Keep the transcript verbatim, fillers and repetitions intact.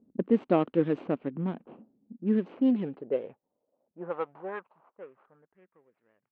But this doctor has suffered much. You have seen him today. You have observed his face when the paper was read.